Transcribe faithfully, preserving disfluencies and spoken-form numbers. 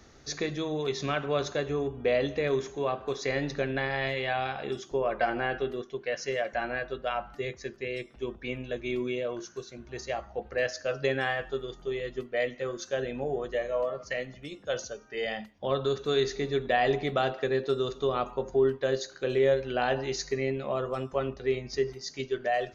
इसके जो smart watch का जो बेल्ट है उसको आपको चेंज करना है या उसको हटाना है, तो दोस्तों कैसे हटाना है, तो आप देख सकते हैं एक जो पिन लगी हुई है उसको सिंपली से आपको प्रेस कर देना है, तो दोस्तों ये जो बेल्ट है उसका रिमूव हो जाएगा और आप चेंज भी कर सकते हैं। और दोस्तों इसके जो डायल की बात करें तो दोस्तों आपको full touch clear large screen और वन पॉइंट थ्री इंचेज इसकी जो डायल